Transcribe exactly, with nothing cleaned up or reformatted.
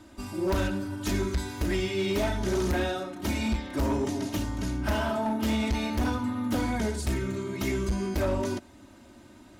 One, two, three, and around we go. How many numbers do you know?